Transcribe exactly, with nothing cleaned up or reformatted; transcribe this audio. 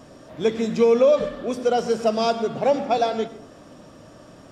लेकिन जो लोग उस तरह से समाज में भ्रम फैलाने